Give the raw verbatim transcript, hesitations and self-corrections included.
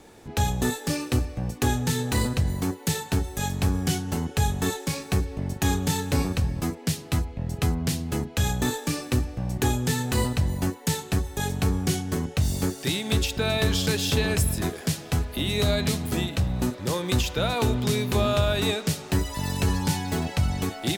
Ты мечтаешь о счастье и о любви, но мечта уплывает, и